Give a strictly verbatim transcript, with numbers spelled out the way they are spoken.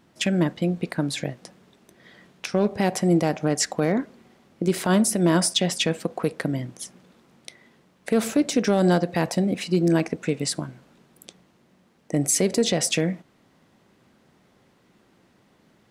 Your mapping becomes red. Draw a pattern in that red square. It defines the mouse gesture for quick commands. Feel free to draw another pattern if you didn't like the previous one. Then save the gesture